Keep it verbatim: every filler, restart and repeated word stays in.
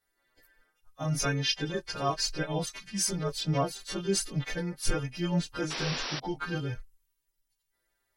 An seine Stelle trat der ausgewiesene Nationalsozialist und Chemnitzer Regierungspräsident Hugo Grille.